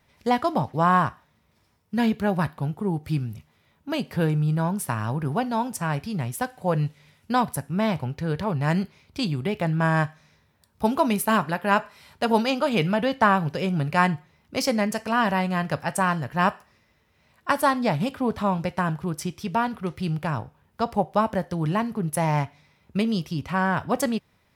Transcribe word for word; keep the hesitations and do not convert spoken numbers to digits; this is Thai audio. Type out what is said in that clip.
แล้วก็บอกว่าในประวัติของครูพิมพ์เนี่ยไม่เคยมีน้องสาวหรือว่าน้องชายที่ไหนสักคนนอกจากแม่ของเธอเท่านั้นที่อยู่ด้วยกันมาผมก็ไม่ทราบแล้วครับแต่ผมเองก็เห็นมาด้วยตาของตัวเองเหมือนกันไม่เช่นนั้นจะกล้ารายงานกับอาจารย์เหรอครับอาจารย์ใหญ่ให้ครูทองไปตามครูชิดที่บ้านครูพิมพ์เก่าก็พบว่าประตูลั่นกุญแจไม่มีทีท่าว่าจะมี